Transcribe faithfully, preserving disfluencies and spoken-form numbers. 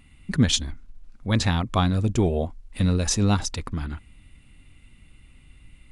The Commissioner went out by another door in a less elastic manner.